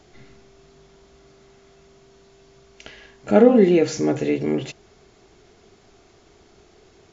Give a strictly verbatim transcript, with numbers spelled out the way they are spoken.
Король Лев смотреть мультик.